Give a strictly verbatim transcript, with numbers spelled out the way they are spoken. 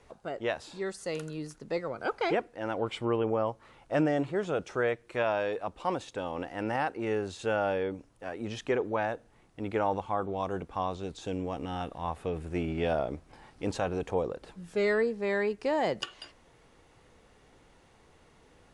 but yes. You're saying use the bigger one. Okay. Yep, and that works really well. And then here's a trick, uh, a pumice stone, and that is uh, uh, you just get it wet, and you get all the hard water deposits and whatnot off of the uh, inside of the toilet. Very, very good.